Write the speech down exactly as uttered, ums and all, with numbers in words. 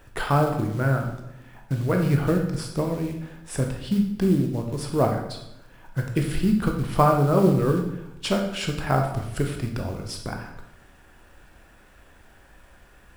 Karl grew mad, and when he heard the story, said he'd do what was right, and if he couldn't find an owner, Chuck should have the fifty dollars back.